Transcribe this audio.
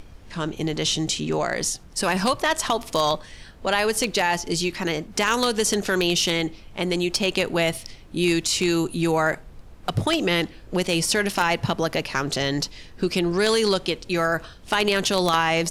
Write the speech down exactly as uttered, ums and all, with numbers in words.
come in addition to yours. So I hope that's helpful. What I would suggest is you kind of download this information and then you take it with you to your appointment with a certified public accountant who can really look at your financial lives